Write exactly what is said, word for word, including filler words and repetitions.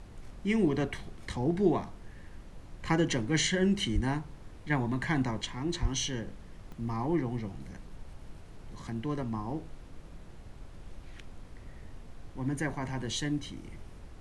鹦鹉的头部啊，它的整个身体呢，让我们看到常常是毛茸茸的，很多的毛。我们再画它的身体。